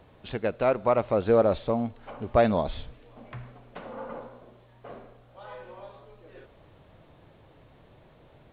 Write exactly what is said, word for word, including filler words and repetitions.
o secretário para fazer a oração do Pai Nosso.